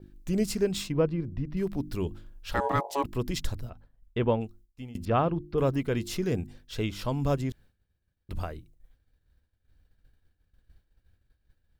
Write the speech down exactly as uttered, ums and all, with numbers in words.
তিনি ছিলেন শিবাজীর দ্বিতীয় পুত্র, সাম্রাজ্যের প্রতিষ্ঠাতা, এবং তিনি যার উত্তরাধিকারী ছিলেন সেই সম্ভাজির ভাই।